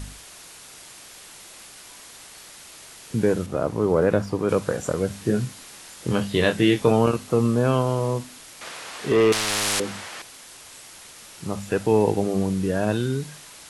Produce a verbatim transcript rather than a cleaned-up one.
¿Verdad? Pues igual era súper O P esa cuestión. Imagínate ir como a un torneo, eh, no sé, po, como mundial.